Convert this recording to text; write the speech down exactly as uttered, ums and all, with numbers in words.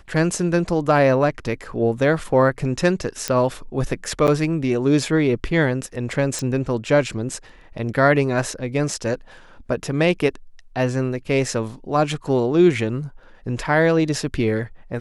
Transcendental dialectic will therefore content itself with exposing the illusory appearance in transcendental judgments and guarding us against it, but to make it, as in the case of logical illusion, entirely disappear and